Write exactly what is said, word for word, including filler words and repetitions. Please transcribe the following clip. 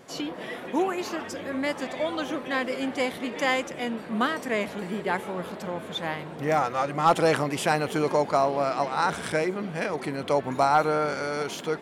Hoe is het met het onderzoek naar de integriteit en maatregelen die daarvoor getroffen zijn? Ja, nou die maatregelen die zijn natuurlijk ook al, uh, al aangegeven, hè, ook in het openbare uh, stuk.